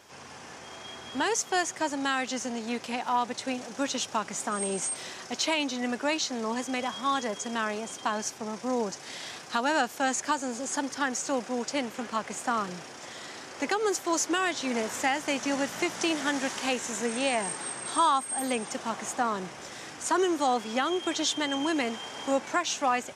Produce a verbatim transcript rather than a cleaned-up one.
Most first-cousin marriages in the U K are between British Pakistanis. A change in immigration law has made it harder to marry a spouse from abroad. However, first cousins are sometimes still brought in from Pakistan. The government's forced marriage unit says they deal with fifteen hundred cases a year. Half are linked to Pakistan. Some involve young British men and women who are pressurised